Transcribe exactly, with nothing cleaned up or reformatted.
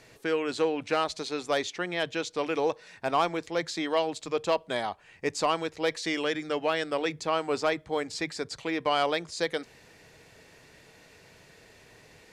Field is all justice as they string out just a little, and I'm With Lexi rolls to the top now. It's I'm With Lexi leading the way, and the lead time was eight point six. It's clear by a length. Second